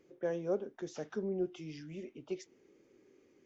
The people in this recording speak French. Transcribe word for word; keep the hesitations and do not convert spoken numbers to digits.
période que sa communauté juive est exterminée.